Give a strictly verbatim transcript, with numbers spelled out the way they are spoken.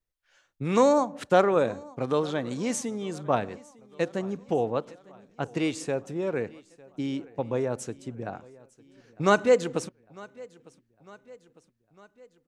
Но, второе продолжение, если не избавит, это не повод отречься от веры и побояться тебя. Но опять же, посмотрите,